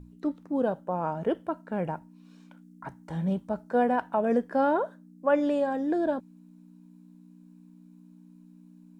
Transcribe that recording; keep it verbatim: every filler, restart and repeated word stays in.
துப்புர பாரு பக்கடா. அத்தனை பக்கடா அவளுக்கா? வள்ளி அள்ளுறா.